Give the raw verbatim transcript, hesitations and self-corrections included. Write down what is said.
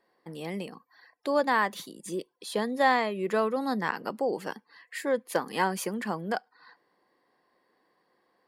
年龄、多大体积、悬在宇宙中的哪个部分、是怎样形成的。